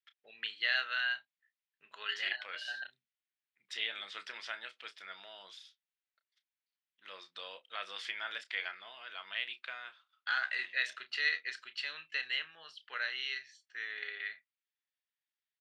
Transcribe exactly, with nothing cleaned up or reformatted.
humillada, goleada. Sí, pues, sí, en los últimos años pues tenemos los do, las dos finales que ganó el América. Ah, eh, escuché, escuché un tenemos por ahí, este...